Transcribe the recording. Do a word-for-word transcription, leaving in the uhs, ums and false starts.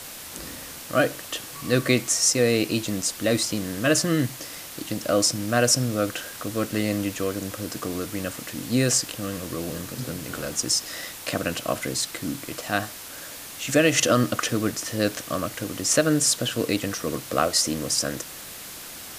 Right, locate C I A agents Blaustein and Madison. Agent Elson Madison worked covertly in the Georgian political arena for two years, securing a role in President Nikolai's cabinet after his coup d'etat. She vanished on October the third. On October the seventh, Special Agent Robert Blaustein was sent